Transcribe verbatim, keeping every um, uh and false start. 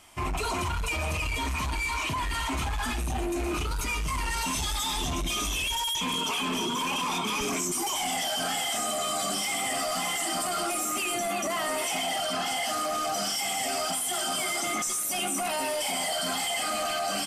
Just stay right.